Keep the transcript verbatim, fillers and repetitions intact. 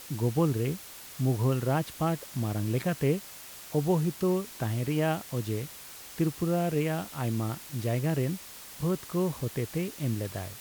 ᱜᱚᱵᱚᱞ ᱨᱮ ᱢᱩᱜᱷᱚᱞ ᱨᱟᱡᱽᱯᱟᱴ ᱢᱟᱨᱟᱝ ᱞᱮᱠᱟᱛᱮ ᱚᱵᱚᱦᱤᱛᱚ ᱛᱟᱦᱮᱸ ᱨᱮᱭᱟᱜ ᱚᱡᱮ ᱛᱨᱤᱯᱩᱨᱟ ᱨᱮᱭᱟᱜ ᱟᱭᱢᱟ ᱡᱟᱭᱜᱟ ᱨᱮᱱ ᱯᱷᱟᱹᱫ ᱠᱚ ᱦᱚᱛᱮᱛᱮ ᱮᱢ ᱞᱮᱫᱟᱭ ᱾